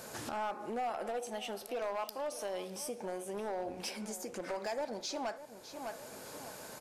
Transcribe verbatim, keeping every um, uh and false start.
А, но давайте начнем с первого вопроса. И действительно, за него действительно благодарна. Чем от... Чем от...